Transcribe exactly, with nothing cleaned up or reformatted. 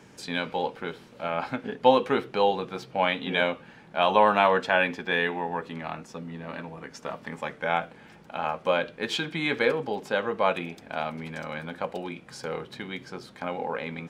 You know, bulletproof, uh, bulletproof build at this point. You know, uh, Laura and I were chatting today. We're working on some, you know, analytic stuff, things like that. Uh, but it should be available to everybody, um, you know, in a couple weeks. So two weeks is kind of what we're aiming